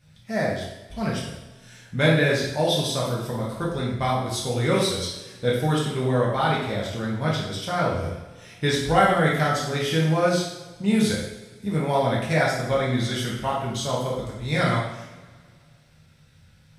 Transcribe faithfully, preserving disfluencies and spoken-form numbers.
has punishment. Mendez also suffered from a crippling bout with scoliosis that forced him to wear a body cast during much of his childhood. His primary consolation was music. Even while in a cast, the budding musician propped himself up at the piano